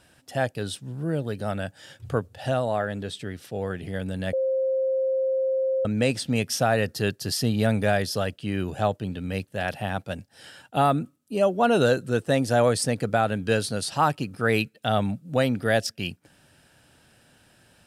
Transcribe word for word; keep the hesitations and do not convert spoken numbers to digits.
Tech is really going to propel our industry forward here in the next. It makes me excited to to see young guys like you helping to make that happen. Um, you know, one of the, the things I always think about in business, hockey great um, Wayne Gretzky